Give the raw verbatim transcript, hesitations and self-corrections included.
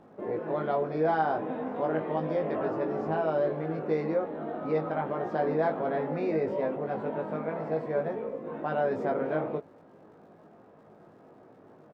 eh, con la unidad correspondiente especializada del Ministerio y en transversalidad con el MIDES y algunas otras organizaciones para desarrollar